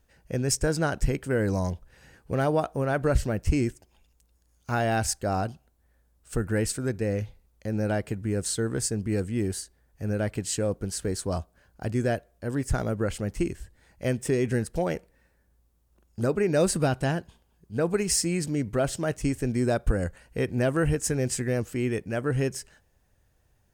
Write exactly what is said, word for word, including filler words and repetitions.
And this does not take very long. When I wa- when I brush my teeth, I ask God for grace for the day and that I could be of service and be of use and that I could show up in space well. I do that every time I brush my teeth. And to Adrian's point, nobody knows about that. Nobody sees me brush my teeth and do that prayer. It never hits an Instagram feed. It never hits